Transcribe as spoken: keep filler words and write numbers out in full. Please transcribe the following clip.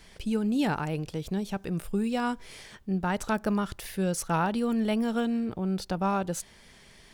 Pionier eigentlich, ne? Ich habe im Frühjahr einen Beitrag gemacht fürs Radio, einen längeren, und da war das